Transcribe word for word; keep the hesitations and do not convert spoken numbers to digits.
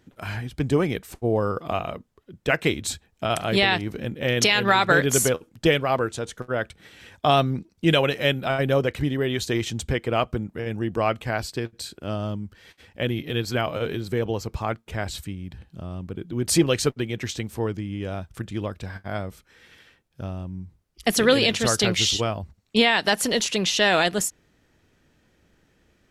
uh, he's been doing it for uh, decades, uh, I yeah. believe. And, and Dan and Roberts. It a, Dan Roberts, that's correct. Um, you know, and, and I know that community radio stations pick it up and, and rebroadcast it. Um, and, he, and it's now uh, is available as a podcast feed. Um, but it, it would seem like something interesting for the uh, for D L A R C to have. Um, it's a really interesting show. Well. Yeah, that's an interesting show. I listened.